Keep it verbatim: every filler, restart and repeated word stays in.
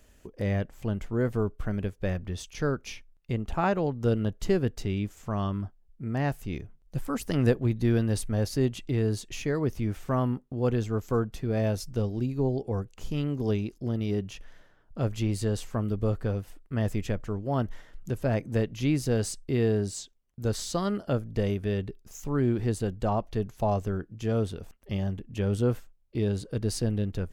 at Flint River Primitive Baptist Church, entitled The Nativity from Matthew. The first thing that we do in this message is share with you from what is referred to as the legal or kingly lineage of Jesus from the book of Matthew chapter one, the fact that Jesus is the son of David through his adopted father Joseph, and Joseph is a descendant of